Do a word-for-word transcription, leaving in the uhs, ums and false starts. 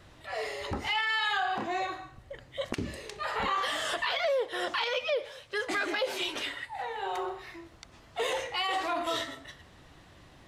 I think it just broke my finger. Ew. Ew.